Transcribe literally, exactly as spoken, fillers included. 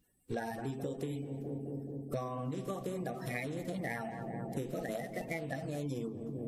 là nicotine. Còn nicotine độc hại như thế nào thì có lẽ các em đã nghe nhiều